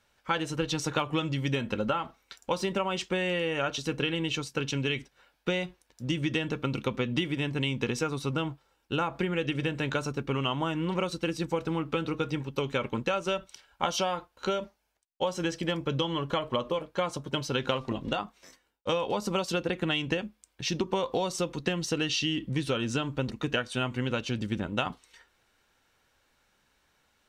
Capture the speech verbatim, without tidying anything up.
Haideți să trecem să calculăm dividendele, da? O să intrăm aici pe aceste trei linii și o să trecem direct pe dividende, pentru că pe dividende ne interesează. O să dăm la primele dividende încasate pe luna mai. Nu vreau să te rețin foarte mult pentru că timpul tău chiar contează, așa că o să deschidem pe domnul calculator ca să putem să le calculăm, da? O să vreau să le trec înainte și după o să putem să le și vizualizăm pentru câte acțiuni am primit acel dividend, da?